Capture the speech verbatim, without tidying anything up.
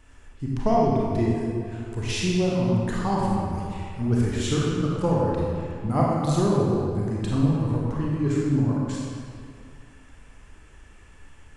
He probably did, for she went on confidently and with a certain authority not observable in the tone of her previous remarks.